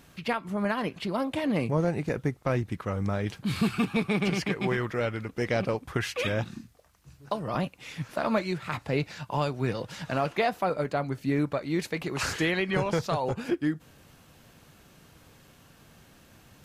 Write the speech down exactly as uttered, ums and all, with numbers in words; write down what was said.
to jump from an attic, she won't, can he? Why don't you get a big baby grow made? Just get wheeled around in a big adult pushchair. All right, if that'll make you happy, I will. And I'd get a photo done with you, but you'd think it was stealing your soul. You